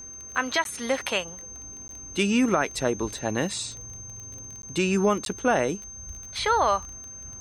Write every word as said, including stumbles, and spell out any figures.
I'm just looking. Do you like table tennis? Do you want to play? Sure.